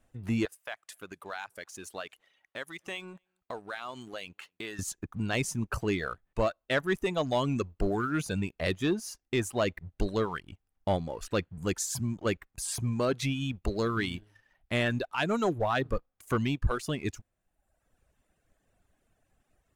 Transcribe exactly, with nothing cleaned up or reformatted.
the effect for the graphics is like everything around Link is nice and clear, but everything along the borders and the edges is like blurry, almost like like sm- like smudgy, blurry. And I don't know why, but for me personally, it's